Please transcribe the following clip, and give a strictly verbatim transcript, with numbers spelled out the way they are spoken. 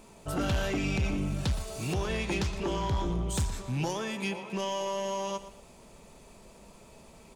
Мой гипноз, мой гипноз.